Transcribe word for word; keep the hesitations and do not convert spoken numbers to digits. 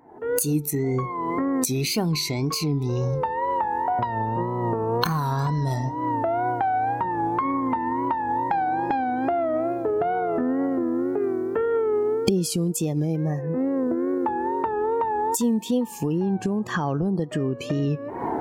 及子及圣神之名，阿们。弟兄姐妹们，今天福音中讨论的主题